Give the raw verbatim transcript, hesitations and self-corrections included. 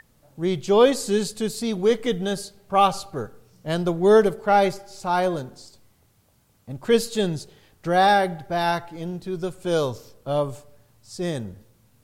rejoices to see wickedness prosper and the word of Christ silenced, and Christians dragged back into the filth of sin.